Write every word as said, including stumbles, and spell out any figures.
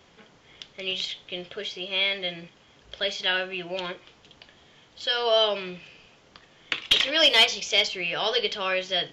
and you just can push the hand and place it however you want. So um, it's a really nice accessory. All the guitars that